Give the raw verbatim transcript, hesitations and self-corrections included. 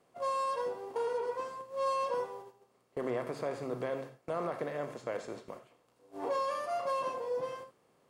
Hear me emphasizing the bend? Now I'm not going to emphasize this much.